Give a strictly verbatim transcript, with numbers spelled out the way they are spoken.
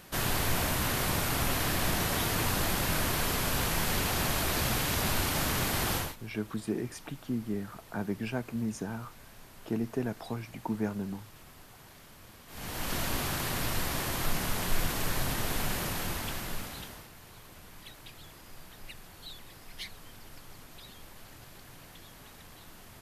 Je vous ai expliqué hier, avec Jacques Mézard, quelle était l'approche du gouvernement.